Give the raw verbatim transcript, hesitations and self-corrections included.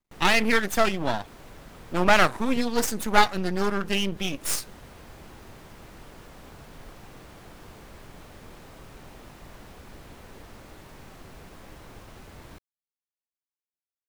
I am here to tell you all, no matter who you listen to out in the Notre Dame beats,